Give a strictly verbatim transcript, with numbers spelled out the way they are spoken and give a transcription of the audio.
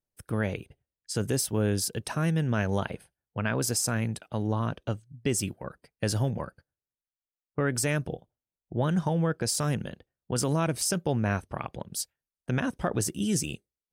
grade. So this was a time in my life when I was assigned a lot of busy work as homework. For example, one homework assignment was a lot of simple math problems. The math part was easy,